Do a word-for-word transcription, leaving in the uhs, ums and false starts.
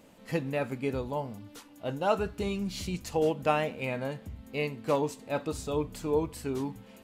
could never get along. Another thing she told Diana in Ghost episode two oh two